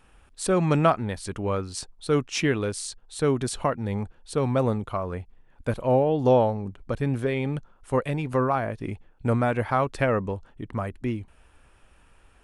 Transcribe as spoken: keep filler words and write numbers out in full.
So monotonous it was, so cheerless, so disheartening, so melancholy, that all longed, but in vain, for any variety, no matter how terrible it might be.